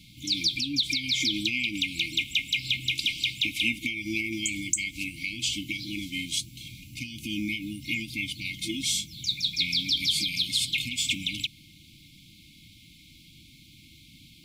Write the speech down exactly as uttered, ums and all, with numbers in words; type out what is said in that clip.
an old-fashioned landline. If you've got a landline in the back of your house, you've got one of these telephone network interface boxes. Um, it's a customer.